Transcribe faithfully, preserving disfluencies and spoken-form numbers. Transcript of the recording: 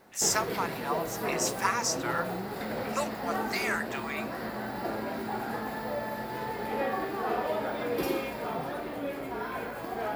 Somebody else is faster. Look what they're doing.